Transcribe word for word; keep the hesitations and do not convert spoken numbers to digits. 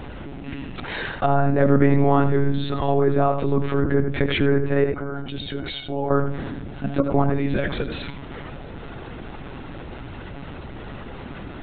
Uh, never being one who's always out to look for a good picture to take or just to explore. I took one of these exits.